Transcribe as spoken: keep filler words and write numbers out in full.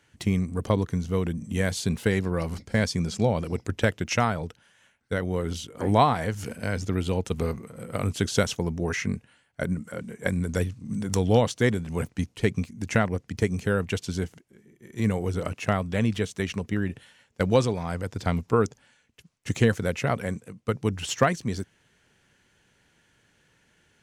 Republicans voted yes in favor of passing this law that would protect a child that was alive as the result of an unsuccessful abortion. And, and they, the law stated it would have to be taken, the child would have to be taken care of just as if, you know, it was a child, any gestational period that was alive at the time of birth to, to care for that child. And but what strikes me is that